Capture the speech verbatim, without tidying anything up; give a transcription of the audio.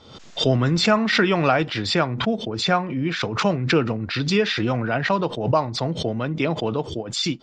火门枪是用来指向突火枪与手铳这种直接使用燃烧的火棒从火门点火的火器。